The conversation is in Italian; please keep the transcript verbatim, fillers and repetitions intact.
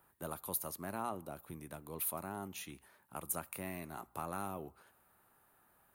della Costa Smeralda, quindi da Golfo Aranci, Arzachena, Palau,